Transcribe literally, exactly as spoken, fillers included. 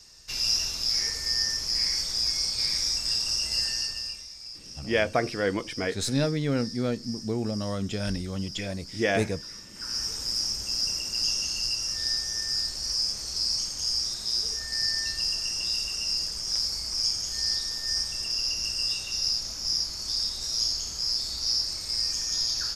Yeah, thank you very much, mate. So, so you know, when you're, you're, we're all on our own journey, you're on your journey, yeah. bigger.